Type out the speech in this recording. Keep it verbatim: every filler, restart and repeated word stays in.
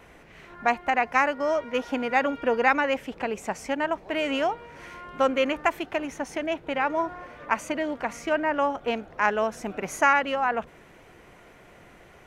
va a estar a cargo de generar un programa de fiscalización a los predios, donde en estas fiscalizaciones esperamos hacer educación a los, a los empresarios, a los